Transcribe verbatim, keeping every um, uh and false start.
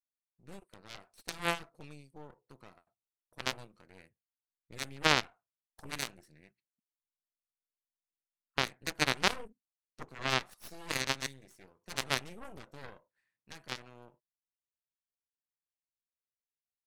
文化が北は小麦粉とか粉文化で、南は米なんですね。はい。だから麺とかは普通はいらないんですよ。ただまあ日本だと、なんかあの、